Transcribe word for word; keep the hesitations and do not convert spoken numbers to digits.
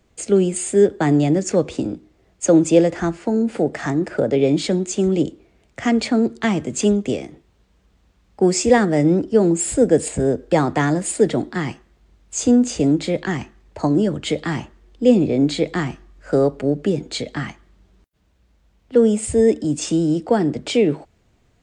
路易斯晚年的作品总结了他丰富坎坷的人生经历，堪称爱的经典。古希腊文用四个词表达了四种爱：亲情之爱、朋友之爱、恋人之爱和不变之爱。路易斯以其一贯的智慧